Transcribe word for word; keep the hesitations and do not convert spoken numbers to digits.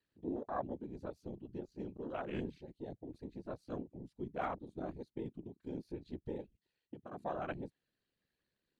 do, a mobilização do Dezembro Laranja, que é a conscientização com os cuidados, né, a respeito do câncer de pele. E para falar a respeito